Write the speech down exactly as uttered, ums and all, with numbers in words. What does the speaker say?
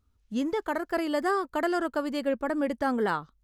இந்த கடற்கரைல தான் கடலோர கவிதைகள் படம் எடுத்தாங்களா?